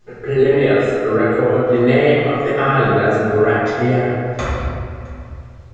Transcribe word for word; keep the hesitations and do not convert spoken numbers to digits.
Plinius records the name of the island as Brachium.